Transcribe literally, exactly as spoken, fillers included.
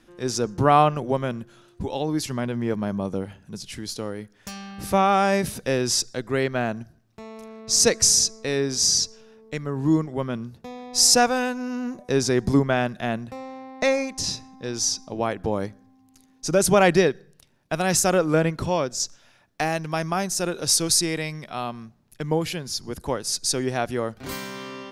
is a brown woman who always reminded me of my mother, and it's a true story. Five is a gray man. Six is a maroon woman. Seven is a blue man, and eight is a white boy. So that's what I did. And then I started learning chords, and my mind started associating um, emotions with chords. So you have your